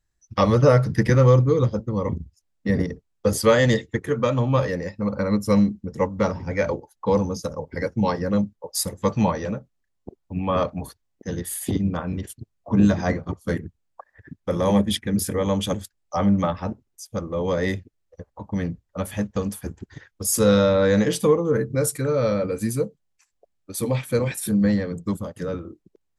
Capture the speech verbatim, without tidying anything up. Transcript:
عامة أنا كنت كده برضو لحد ما رحت يعني. بس بقى يعني فكرة بقى إن هما يعني إحنا أنا مثلا متربي على حاجة أو أفكار مثلا أو حاجات معينة أو تصرفات معينة. هما مختلفين عني في كل حاجة حرفيا. فاللي هو مفيش كيمستري بقى، اللي هو مش عارف أتعامل مع حد. فاللي هو إيه، كوكومين أنا في حتة وأنت في حتة. بس آه، يعني قشطة برضه لقيت ناس كده لذيذة. بس هما حرفيا واحد في المية من الدفعة كده